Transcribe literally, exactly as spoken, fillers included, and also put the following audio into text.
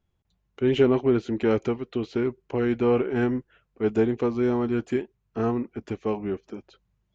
به این شناخت برسیم که اهداف توسعه پایدار ام باید در این فضای عملیاتی امن اتفاق بیفتد.